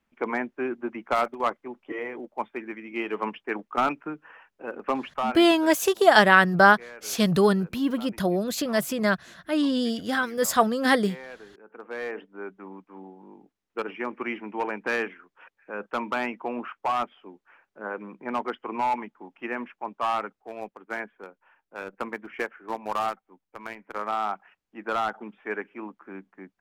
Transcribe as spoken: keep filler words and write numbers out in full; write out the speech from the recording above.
dedicado àquilo que é o Conselho da Vidigueira. Vamos ter o cante, vamos estar... Beng asigi aranba sendon pibagi thawongsing asina ai yamna sauninghalli. Através de, do, do, da região turismo do Alentejo, também com um espaço um, enogastronómico, que iremos contar com a presença uh, também do chefe João Morato, que também trará e dará a conhecer aquilo que, que,